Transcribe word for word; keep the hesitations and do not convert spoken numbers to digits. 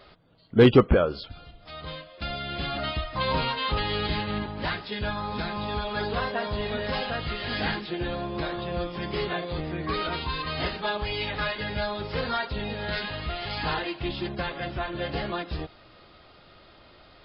ለኢትዮጵያ ሕዝብ ታሪክ ሽታ ከሳለ ደማችን